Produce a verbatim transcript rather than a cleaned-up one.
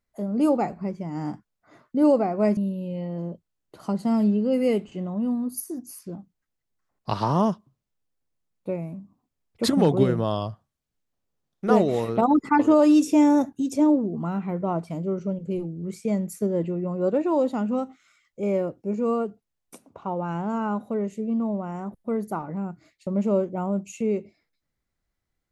嗯，六百块钱，六百块钱你好像一个月只能用四次，啊，对，就这么贵很贵。吗？那对，我然后他说一千一千五吗？还是多少钱？就是说你可以无限次的就用。有的时候我想说，呃，比如说跑完啊，或者是运动完，或者早上什么时候，然后去